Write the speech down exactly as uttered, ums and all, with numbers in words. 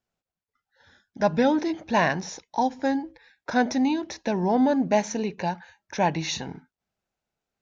The building plans often continued the Roman basilica tradition.